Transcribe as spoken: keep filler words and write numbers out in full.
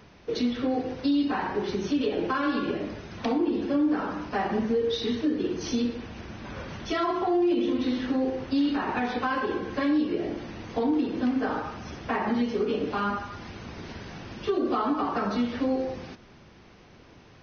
支出一百五十七点八亿元，同比增长百分之十四点七；交通运输支出一百二十八点三亿元，同比增长百分之九点八；住房保障支出